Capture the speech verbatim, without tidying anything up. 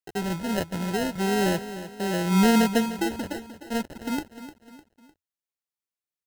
C'est-à-dire la période de euh, néonatalité, c'est ça, c'est la